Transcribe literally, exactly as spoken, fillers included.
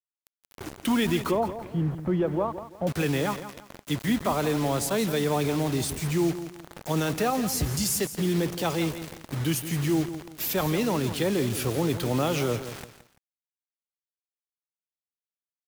tous les décors qu'il peut y avoir en plein air. Et puis, parallèlement à ça, il va y avoir également des studios en interne. C'est dix-sept mille mètres carrés de studios fermés dans lesquels ils feront les tournages